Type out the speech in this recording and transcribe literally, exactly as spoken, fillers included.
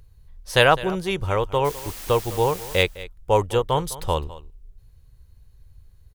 চেৰাপুঞ্জী ভাৰতৰ উত্তৰ-পূবৰ এক পৰ্যটনস্থল।